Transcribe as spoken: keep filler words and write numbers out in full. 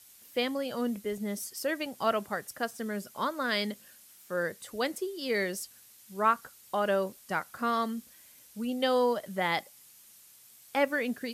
family-owned business serving auto parts customers online for twenty years, rock auto dot com. We know that ever-increasing